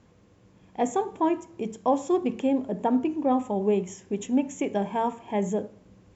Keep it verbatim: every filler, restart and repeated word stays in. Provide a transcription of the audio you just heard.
at some point it also became a dumping ground for waste which makes it a health hazard